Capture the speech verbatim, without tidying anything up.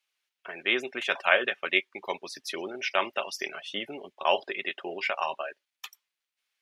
Ein wesentlicher Teil der verlegten Kompositionen stammte aus den Archiven und brauchte editorische Arbeit.